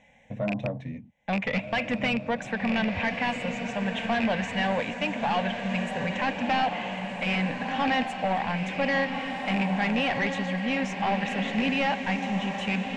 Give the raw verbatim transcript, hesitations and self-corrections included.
if I don't talk to you. Okay. I'd like to thank Brooks for coming on the podcast. This was so much fun. Let us know what you think about all the different things that we talked about in the comments or on Twitter. And you can find me at Rachel's Reviews, all over social media, iTunes, YouTube,